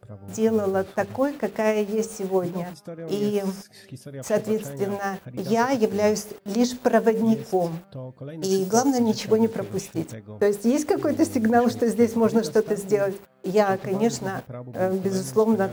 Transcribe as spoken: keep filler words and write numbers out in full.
делала такой, какая есть сегодня. И, соответственно, я являюсь лишь проводником. И главное, ничего не пропустить. То есть есть какой-то сигнал, что здесь можно что-то сделать? Я, конечно, безусловно,